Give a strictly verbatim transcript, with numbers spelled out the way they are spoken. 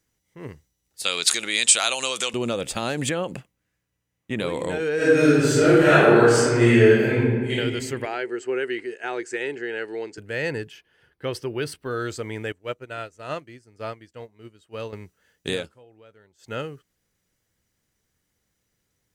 Hmm. So it's going to be interesting. I don't know if they'll do another time jump. You know, well, you know the SoCal works in the, in, you know, the survivors, whatever. You get Alexandria and everyone's advantage because the Whisperers, I mean, they've weaponized zombies, and zombies don't move as well in yeah. know, cold weather and snow.